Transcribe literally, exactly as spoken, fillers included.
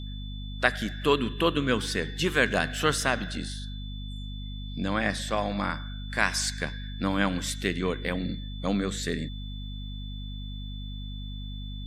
Está aqui, todo, todo o meu ser, de verdade, o senhor sabe disso. Não é só uma casca, não é um exterior, é, um, é o meu ser.